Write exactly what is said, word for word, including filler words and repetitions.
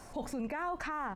หกศูนย์เก้าค่ะ